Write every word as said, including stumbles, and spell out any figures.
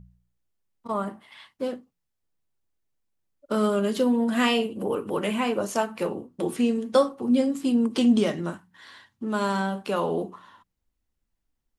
Rồi. Nhưng ờ, nói chung hay, bộ bộ đấy hay, bảo sao kiểu bộ phim tốt cũng những phim kinh điển mà mà kiểu